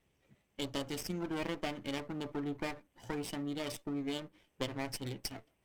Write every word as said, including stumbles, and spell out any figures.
Eta testuinguru horretan, erakunde publikoak jo izan dira eskubideen bermatzailetzat.